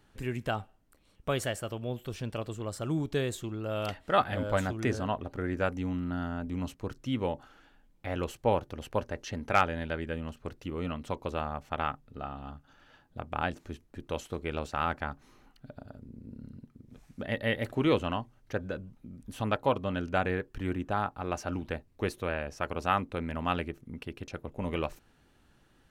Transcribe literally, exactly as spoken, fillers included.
priorità. Poi sai, è stato molto centrato sulla salute, sul... Però è un eh, po' inatteso, sul... no? La priorità di, un, di uno sportivo è lo sport, lo sport è centrale nella vita di uno sportivo. Io non so cosa farà la, la Biles pi- piuttosto che la Osaka. Eh, è, è, è curioso, no? Cioè, da, sono d'accordo nel dare priorità alla salute, questo è sacrosanto e meno male che, che, che c'è qualcuno che lo ha.